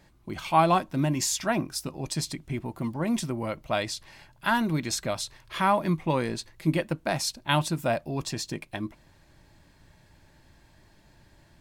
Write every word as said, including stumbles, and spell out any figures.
We highlight the many strengths that autistic people can bring to the workplace, and we discuss how employers can get the best out of their autistic employees.